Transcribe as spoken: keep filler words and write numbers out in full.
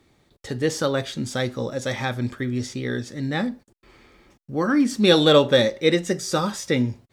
to this election cycle as I have in previous years. And that worries me a little bit. It is exhausting